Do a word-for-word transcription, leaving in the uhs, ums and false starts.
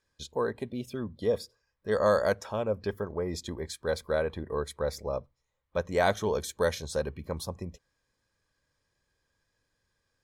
or it could be through gifts. There are a ton of different ways to express gratitude or express love, but the actual expression side, it becomes something